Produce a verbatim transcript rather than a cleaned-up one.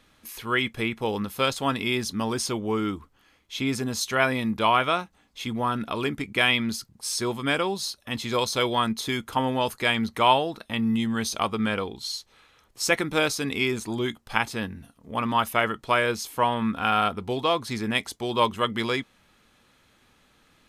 three people, and the first one is Melissa Wu. She is an Australian diver. She won Olympic Games silver medals, and she's also won two Commonwealth Games gold and numerous other medals. The second person is Luke Patton, one of my favourite players from uh, the Bulldogs. He's an ex-Bulldogs rugby league.